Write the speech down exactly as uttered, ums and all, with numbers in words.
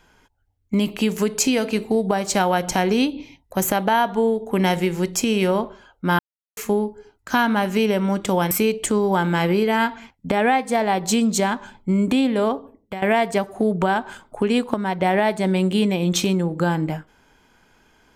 Ni kivutio kikubwa cha watalii kwa sababu kuna vivutio maarufu kama vile mto wa msitu wa Marira. Daraja la Jinja ndilo daraja kubwa kuliko madaraja mengine nchini Uganda.